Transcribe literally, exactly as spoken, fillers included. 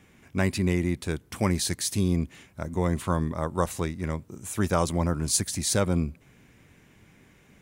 nineteen eighty to twenty sixteen, uh, going from uh, roughly, you know, three thousand one hundred sixty-seven